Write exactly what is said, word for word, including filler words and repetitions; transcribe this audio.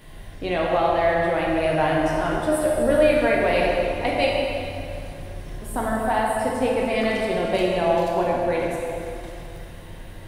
you know, while they're enjoying the event. Um, just really a great way. I think Summerfest, to take advantage, you know, they know what a great